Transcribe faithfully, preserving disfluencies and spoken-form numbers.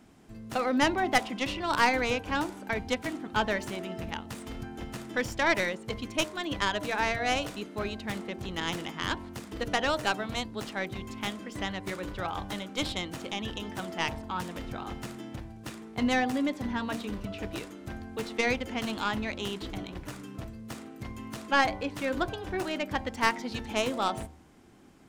But remember that traditional I R A accounts are different from other savings accounts. For starters, if you take money out of your I R A before you turn fifty-nine and a half, the federal government will charge you ten percent of your withdrawal in addition to any income tax on the withdrawal. And there are limits on how much you can contribute, which vary depending on your age and income. But if you're looking for a way to cut the taxes you pay while